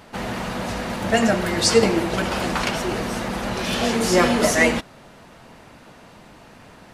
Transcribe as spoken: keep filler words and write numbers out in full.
Depends on where you're sitting and what you can see. Yeah.